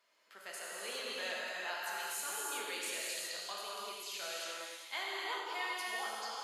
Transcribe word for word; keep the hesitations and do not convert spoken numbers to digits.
Professor Liam Burke about some exciting new research into Aussie Kids shows and what parents want.